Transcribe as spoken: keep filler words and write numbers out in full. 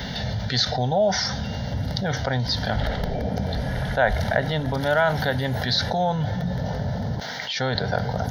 пескунов. Ну, в принципе. Так, один бумеранг, один пескун. Что это такое?